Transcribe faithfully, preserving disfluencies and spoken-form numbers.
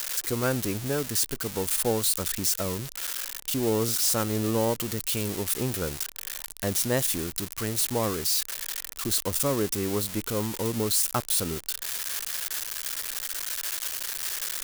commanding no despicable force of his own, he was son-in-law to the King of England, and nephew to Prince Maurice, whose authority was become almost absolute.